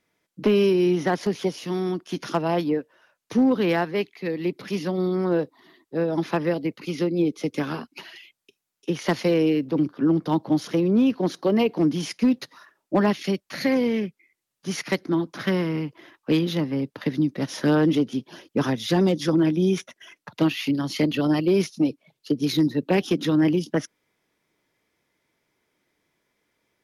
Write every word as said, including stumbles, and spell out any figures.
des associations qui travaillent pour et avec les prisons, euh, euh, en faveur des prisonniers, et cetera. Et ça fait donc longtemps qu'on se réunit, qu'on se connaît, qu'on discute. On l'a fait très discrètement, très... Vous voyez, j'avais prévenu personne, j'ai dit, il y aura jamais de journaliste. Pourtant, je suis une ancienne journaliste, mais j'ai dit, je ne veux pas qu'il y ait de journaliste parce que